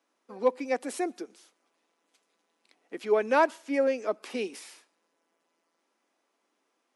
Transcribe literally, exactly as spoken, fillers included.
looking at the symptoms. If you are not feeling a peace,